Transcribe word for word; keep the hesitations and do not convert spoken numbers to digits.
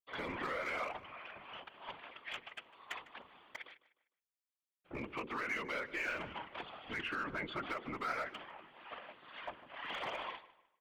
Comes right out. And put the radio back in. Make sure everything's hooked up in the back.